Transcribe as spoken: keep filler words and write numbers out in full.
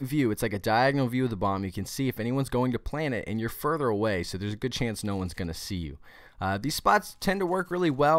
view. It's like a diagonal view of the bomb. You can see if anyone's going to plant it, and you're further away, so there's a good chance no one's going to see you. Uh, these spots tend to work really well.